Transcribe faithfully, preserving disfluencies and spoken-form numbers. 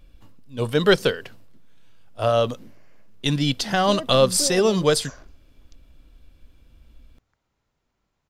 November third. Um, in the town of Salem, West Virginia.